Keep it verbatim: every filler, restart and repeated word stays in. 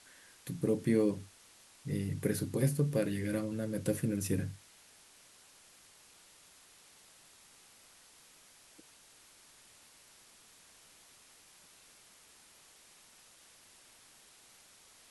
tu propio eh, presupuesto para llegar a una meta financiera.